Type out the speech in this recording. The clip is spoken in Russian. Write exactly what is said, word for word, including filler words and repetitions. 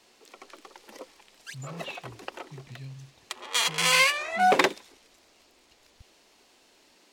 Машу и Бьянку.